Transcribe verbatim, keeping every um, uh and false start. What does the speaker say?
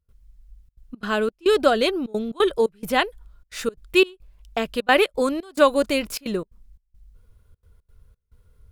ভারতীয় দলের মঙ্গল অভিযান সত্যিই একেবারে অন্য জগতের ছিল!